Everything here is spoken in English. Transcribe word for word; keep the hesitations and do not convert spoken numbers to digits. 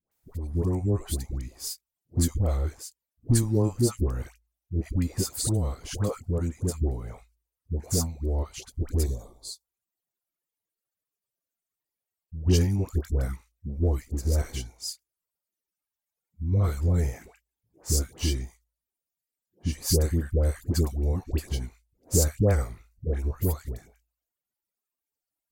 no roasting piece, two pies, two loaves of bread, a piece of squash cut ready to boil, and some washed potatoes. Jane looked at them, white as ashes. "My land," said she. She staggered back to the warm kitchen, sat down, and reflected.